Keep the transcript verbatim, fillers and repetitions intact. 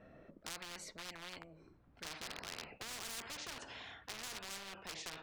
obvious win-win, definitely. Well, and our patients, I had one patient